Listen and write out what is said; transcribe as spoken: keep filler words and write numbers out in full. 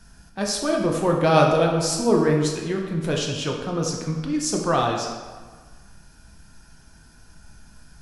I swear before God that I will so arrange that your confession shall come as a complete surprise.